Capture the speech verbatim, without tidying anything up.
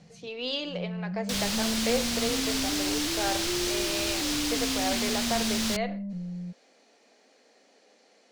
civil en una casita campestre intentando buscar eh, que se pueda ver el atardecer.